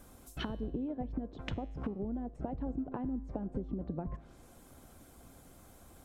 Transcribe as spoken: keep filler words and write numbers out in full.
H D E rechnet trotz Corona zweitausendeinundzwanzig mit Wachstum.